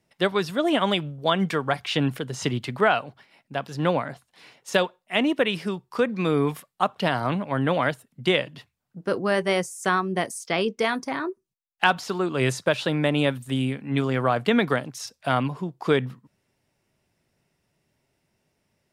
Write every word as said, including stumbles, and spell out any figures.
there was really only one direction for the city to grow. That was north. So anybody who could move uptown or north did. But were there some that stayed downtown? Absolutely, especially many of the newly arrived immigrants um, who could